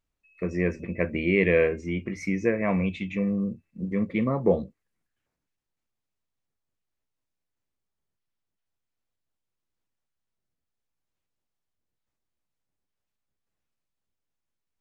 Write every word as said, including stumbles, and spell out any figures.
fazer as brincadeiras e precisa realmente de um, de um clima bom.